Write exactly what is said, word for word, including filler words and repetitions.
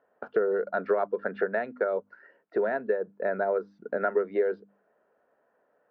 after Andropov and Chernenko to end it, and that was a number of years